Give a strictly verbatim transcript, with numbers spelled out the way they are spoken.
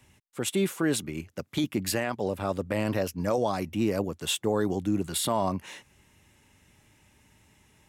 For Steve Frisbie, the peak example of how the band has no idea what the story will do to the song